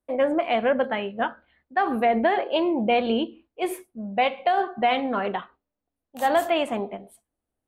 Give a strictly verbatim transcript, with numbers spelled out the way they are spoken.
Sentence में error बताइएगा। The weather in Delhi is better than Noida. गलत है ये सेंटेंस।